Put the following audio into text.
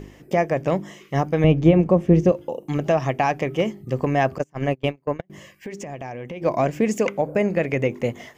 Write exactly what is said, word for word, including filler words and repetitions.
क्या करता हूँ, यहाँ पे मैं गेम को फिर से मतलब हटा करके, देखो मैं आपका सामने गेम को मैं फिर से हटा रहा हूँ, ठीक है। और फिर से ओपन करके देखते हैं,